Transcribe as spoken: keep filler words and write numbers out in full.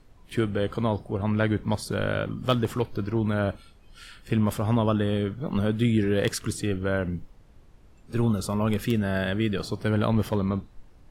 YouTube-kanal hvor han legger ut masse veldig flotte dronefilmer, for han har veldig han har dyr, eksklusiv drone, så han lager fine videoer, så det vil jeg anbefale meg